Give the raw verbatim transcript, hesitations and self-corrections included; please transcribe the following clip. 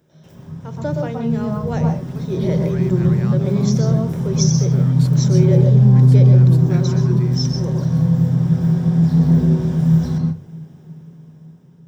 After finding out what he had been doing, the minister persuaded him to get into grassroots work.